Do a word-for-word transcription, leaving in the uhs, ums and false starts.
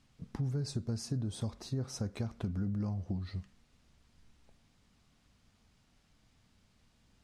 pouvait se passer de sortir sa carte bleu-blanc-rouge.